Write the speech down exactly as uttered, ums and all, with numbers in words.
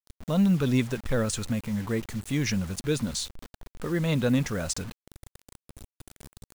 London believed that Paris was making a great confusion of its business, but remained uninterested.